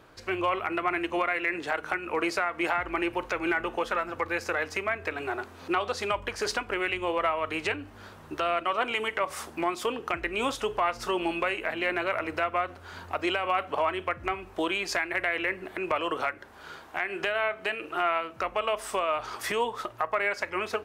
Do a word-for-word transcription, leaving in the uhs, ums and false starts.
Waste Bengal, Andaman and Nicobar island, Jharkhand, Odisha, Bihar, Manipur, Tamil Nadu, coastal Andhra Pradesh, Rayalaseema and Telangana. Now the synoptic system prevailing over our region. The northern limit of monsoon continues to pass through Mumbai, Ahilyanagar, Ahmedabad, Adilabad, Bhawanipatnam, Puri, Sandhead Island and Balurghat. And there are then a uh, couple of uh, few upper air cyclonic